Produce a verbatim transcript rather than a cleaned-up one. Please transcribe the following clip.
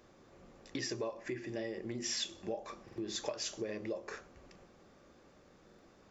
It's about fifty-nine minutes' walk to Scotts Square Block.